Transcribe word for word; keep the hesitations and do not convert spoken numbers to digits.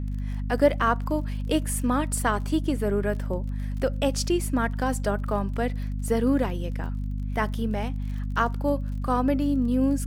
अगर आपको एक स्मार्ट साथी की ज़रूरत हो तो H T Smartcast dot com पर ज़रूर आइएगा, ताकि मैं आपको कॉमेडी, न्यूज़,